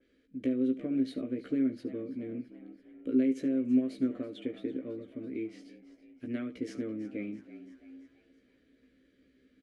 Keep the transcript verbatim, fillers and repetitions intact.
There was a promise of a clearance about noon, but later more snow clouds drifted over from the east, and now it is snowing again.